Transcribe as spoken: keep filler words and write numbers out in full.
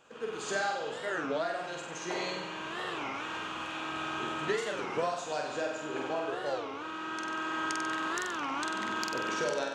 The saddle is very wide on this machine. The condition of the cross slide is absolutely wonderful. Let me show that.